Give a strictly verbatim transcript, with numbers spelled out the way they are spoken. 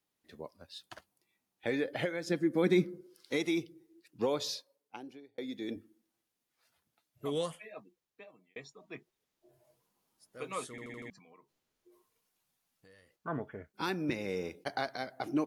to work this. How, how is everybody? Eddie, Ross, Andrew, how you doing? Hello. Better, better than yesterday. Still but not so... tomorrow. Yeah. I'm okay. I'm. Uh, I, I, I've not